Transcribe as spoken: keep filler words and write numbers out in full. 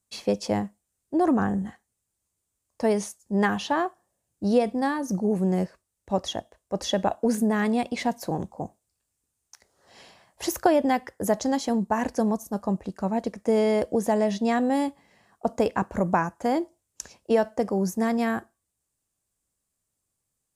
w świecie normalne. To jest nasza jedna z głównych potrzeb. Potrzeba uznania i szacunku. Wszystko jednak zaczyna się bardzo mocno komplikować, gdy uzależniamy od tej aprobaty i od tego uznania